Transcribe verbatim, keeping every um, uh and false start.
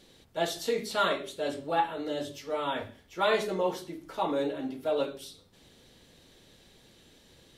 There's two types, there's wet and there's dry. Dry is the most common and develops